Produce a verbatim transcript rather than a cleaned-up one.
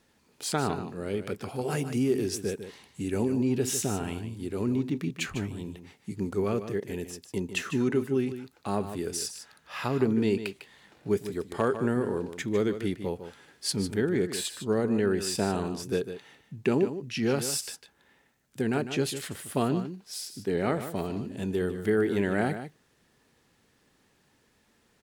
sound, right? But the whole idea is that you don't need a sign, you don't need to be trained. You can go out there and it's intuitively obvious how to make, with your partner or two other people, some very extraordinary sounds that don't just, they're not just for fun, they are fun, and they're very interactive.